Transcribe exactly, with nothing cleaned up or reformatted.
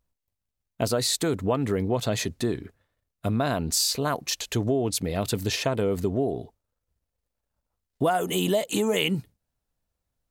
As I stood wondering what I should do, a man slouched towards me out of the shadow of the wall. "Won't he let you in?"